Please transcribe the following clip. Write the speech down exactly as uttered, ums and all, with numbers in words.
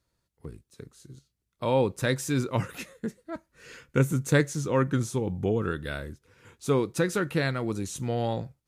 Wait, Texas. Oh, Texas. That's the Texas-Arkansas border, guys. So Texarkana was a small